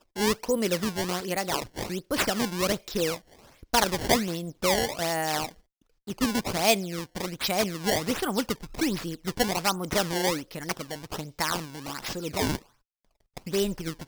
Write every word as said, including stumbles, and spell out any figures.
e come lo vivono i ragazzi, possiamo dire che paradossalmente eh, i quindicenni, i tredicenni di oggi sono molto più chiusi di come eravamo già noi, che non è che abbiamo cent'anni, ma solo già venti venti